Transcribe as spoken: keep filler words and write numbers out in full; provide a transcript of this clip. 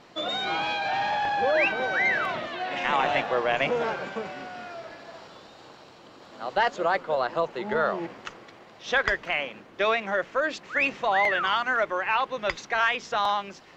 Now I think we're ready. Now that's what I call a healthy girl. Sugarcane, doing her first free fall in honor of her album of Sky songs,